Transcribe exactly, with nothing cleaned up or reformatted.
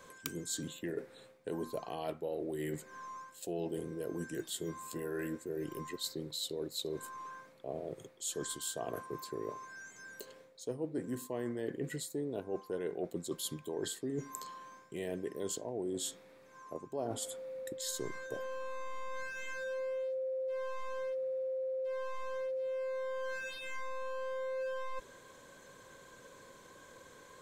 You can see here that with the oddball wave folding that we get some very, very interesting sorts of uh, sorts of sonic material. So I hope that you find that interesting. I hope that it opens up some doors for you. And as always, have a blast. Catch you soon. Bye.